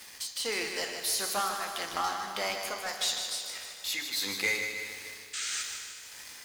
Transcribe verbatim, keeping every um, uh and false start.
two that have survived in modern-day collections. She was engaged.